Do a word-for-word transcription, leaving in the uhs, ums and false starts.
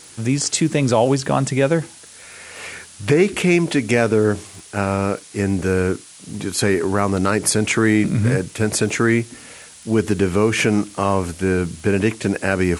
these two things always gone together? They came together uh, in the, say, around the ninth century, mm-hmm. uh, tenth century, with the devotion of the Benedictine Abbey of